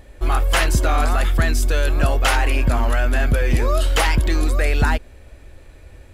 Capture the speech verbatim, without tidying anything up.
My friend stars like Friendster, nobody gon' remember you. Whack dudes, they like